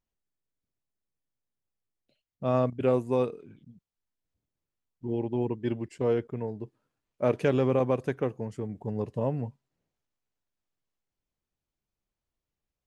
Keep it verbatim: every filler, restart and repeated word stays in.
Ha, biraz da doğru doğru bir buçuğa yakın oldu. Erker'le beraber tekrar konuşalım bu konuları, tamam mı?